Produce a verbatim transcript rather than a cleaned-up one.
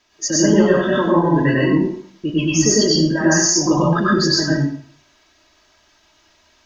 sa meilleure performance de l'année et dix-septième place au Grand Prix d'Australie.